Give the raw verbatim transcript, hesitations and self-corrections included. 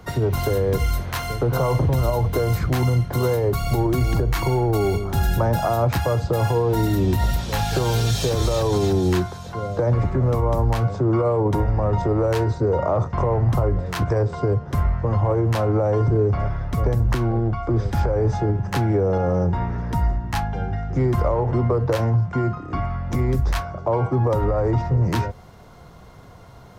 Rezept. Verkaufen auch den schwulen Dreck. Wo ist der Po? Mein Arschwasser heult. Schon sehr laut. Deine Stimme war mal zu laut und mal zu leise. Ach komm, halt die Fresse und heul mal leise. Denn du bist scheiße, Krian. Geht auch über dein, geht, geht auch über Leichen. Ich